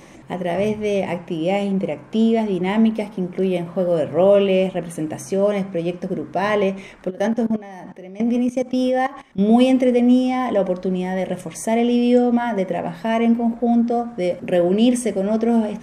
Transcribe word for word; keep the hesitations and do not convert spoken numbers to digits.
a través de actividades interactivas, dinámicas, que incluyen juego de roles, representaciones, proyectos grupales. Por lo tanto, es una tremenda iniciativa, muy entretenida, la oportunidad de reforzar el idioma, de trabajar en conjunto, de reunirse con otros